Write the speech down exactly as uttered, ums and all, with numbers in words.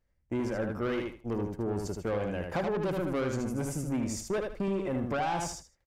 These are great little tools to throw in there. A couple of different versions. This is the split pea and brass